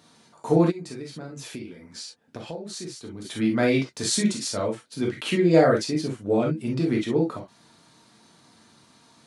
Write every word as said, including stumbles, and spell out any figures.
According to this man's feelings, the whole system was to be made to suit itself to the peculiarities of one individual cop.